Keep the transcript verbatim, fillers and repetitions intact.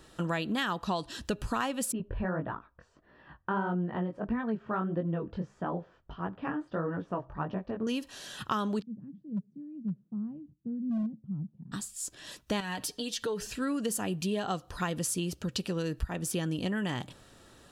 right now called The Privacy Paradox. Um, and it's apparently from the Note to Self podcast or Note to Self project, I believe, um, which is actually a series of five thirty-minute podcasts that each go through this idea of privacy, particularly privacy on the internet.